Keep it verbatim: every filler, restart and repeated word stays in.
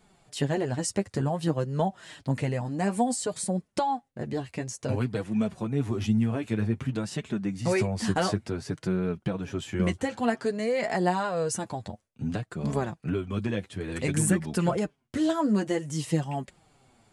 naturelle, elle respecte l'environnement, donc elle est en avance sur son temps, la Birkenstock. Oui, bah vous m'apprenez, j'ignorais qu'elle avait plus d'un siècle d'existence, oui. cette, Alors, cette, cette euh, paire de chaussures. Mais telle qu'on la connaît, elle a euh, cinquante ans. D'accord. Voilà. Le modèle actuel avec Exactement. La double boucle. Il y a plein de modèles différents.